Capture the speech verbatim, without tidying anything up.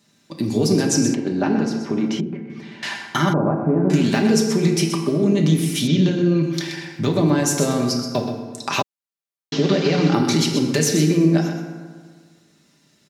im Großen und Ganzen mit Landespolitik. Aber was wäre die Landespolitik ohne die vielen Bürgermeister, ob oder ehrenamtlich? Und deswegen